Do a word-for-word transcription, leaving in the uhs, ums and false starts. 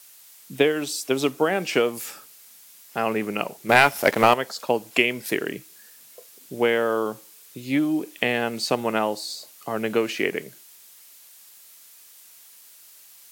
there's there's a branch of, I don't even know, math, economics called game theory, where you and someone else are negotiating.